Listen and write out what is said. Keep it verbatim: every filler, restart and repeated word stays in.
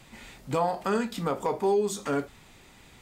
dont un qui me propose un